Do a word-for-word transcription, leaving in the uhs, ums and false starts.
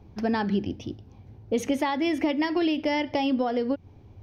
बना भी दी थी। इसके साथ ही इस घटना को लेकर कई बॉलीवुड